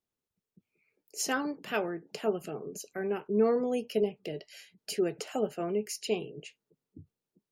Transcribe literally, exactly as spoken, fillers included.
Sound-powered telephones are not normally connected to a telephone exchange.